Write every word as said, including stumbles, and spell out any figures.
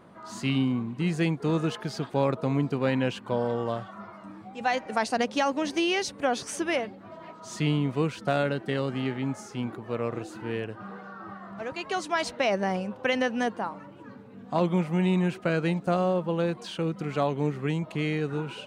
Sim, dizem todos que se portam muito bem na escola. E vai, vai estar aqui alguns dias para os receber? Sim, vou estar até ao dia vinte e cinco para os receber. Ora, o que é que eles mais pedem de prenda de Natal? Alguns meninos pedem tablets, outros alguns brinquedos.